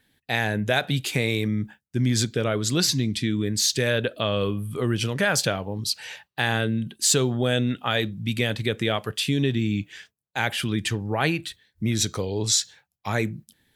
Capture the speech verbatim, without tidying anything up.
And that became the music that I was listening to instead of original cast albums. And so when I began to get the opportunity actually to write musicals, I